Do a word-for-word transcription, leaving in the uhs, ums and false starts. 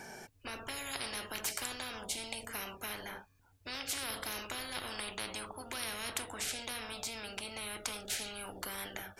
Mapera inapatikana mjini Kampala. Mji wa Kampala una idadi kubwa ya watu kushinda miji mingine yote nchini Uganda.